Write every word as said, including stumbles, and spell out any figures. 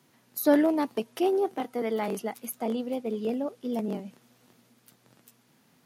Solo una pequeña parte de la isla está libre del hielo y la nieve.